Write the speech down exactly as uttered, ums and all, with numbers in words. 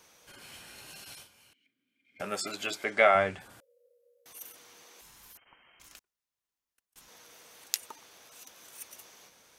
And this is just a guide.